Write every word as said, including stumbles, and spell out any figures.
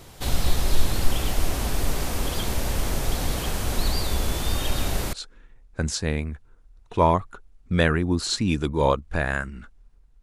and saying, "Clark, Mary will see the god Pan."